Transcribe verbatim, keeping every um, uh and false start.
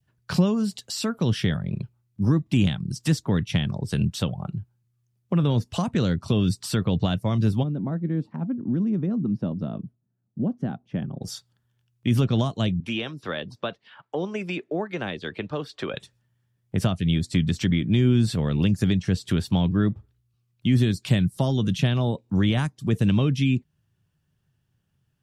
closed circle sharing, group D Ms, Discord channels, and so on. One of the most popular closed circle platforms is one that marketers haven't really availed themselves of: WhatsApp channels. These look a lot like D M threads, but only the organizer can post to it. It's often used to distribute news or links of interest to a small group. Users can follow the channel, react with an emoji,